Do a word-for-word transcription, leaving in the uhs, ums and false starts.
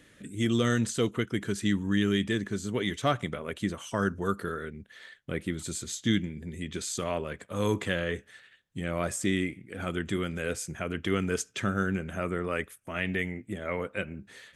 He learned so quickly because he really did, because it's what you're talking about. Like, he's a hard worker, and like he was just a student, and he just saw like, okay, you know, I see how they're doing this and how they're doing this turn and how they're like finding, you know, and